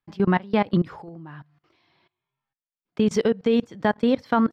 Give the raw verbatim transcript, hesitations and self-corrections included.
Radio Maria in Goma. Deze update dateert van